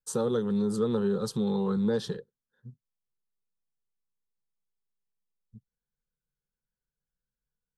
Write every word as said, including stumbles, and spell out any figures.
بس اقول لك بالنسبه لنا بيبقى اسمه الناشئ.